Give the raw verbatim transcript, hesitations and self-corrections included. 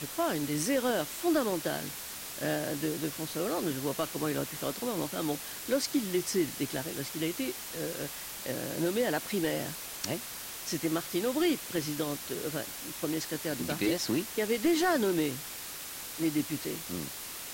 Je crois, une des erreurs fondamentales euh, de, de François Hollande, je ne vois pas comment il aurait pu faire autrement, mais enfin bon, lorsqu'il s'est déclaré, lorsqu'il a été euh, euh, nommé à la primaire, ouais. C'était Martine Aubry, présidente, euh, enfin, premier secrétaire du parti, oui. qui avait déjà nommé les députés. Mmh.